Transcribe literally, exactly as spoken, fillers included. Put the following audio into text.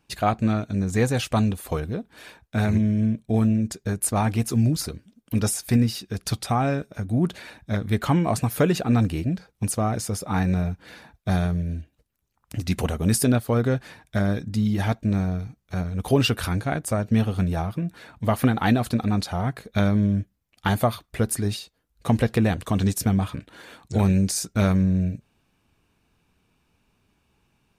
gerade eine, eine sehr, sehr spannende Folge. Ähm, mhm. Und äh, zwar geht's um Muße. Und das finde ich äh, total äh, gut. Äh, wir kommen aus einer völlig anderen Gegend. Und zwar ist das eine, ähm, die Protagonistin der Folge, äh, die hat eine, äh, eine chronische Krankheit seit mehreren Jahren und war von dem einen auf den anderen Tag ähm, einfach plötzlich komplett gelähmt, konnte nichts mehr machen. Ja. Und ähm,